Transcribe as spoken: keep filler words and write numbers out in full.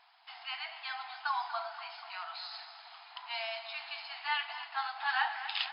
Sizlerin yanımızda olmanızı istiyoruz. E, çünkü sizler bizi tanıtarak